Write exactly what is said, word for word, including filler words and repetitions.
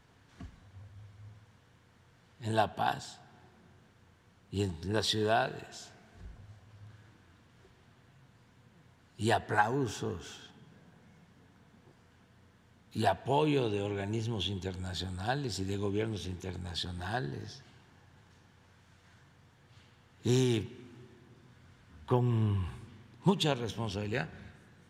en La Paz y en las ciudades, y aplausos y apoyo de organismos internacionales y de gobiernos internacionales, y con mucha responsabilidad